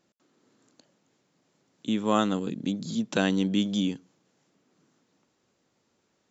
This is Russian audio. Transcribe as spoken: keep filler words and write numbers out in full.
иваново беги таня беги